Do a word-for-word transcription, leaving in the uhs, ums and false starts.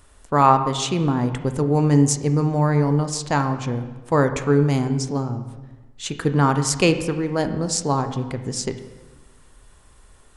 throb as she might with a woman's immemorial nostalgia for a true man's love, she could not escape the relentless logic of the situation.